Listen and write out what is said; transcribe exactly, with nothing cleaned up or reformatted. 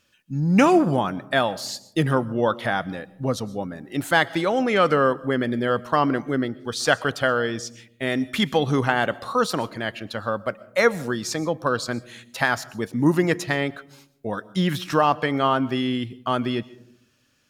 No one else in her war cabinet was a woman. In fact, the only other women, and there are prominent women, were secretaries and people who had a personal connection to her, but every single person tasked with moving a tank or eavesdropping on the on the